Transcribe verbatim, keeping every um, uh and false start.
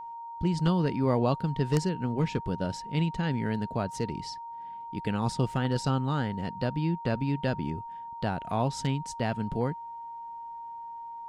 Please know that you are welcome to visit and worship with us anytime you're in the Quad Cities. You can also find us online at w w w dot all saints davenport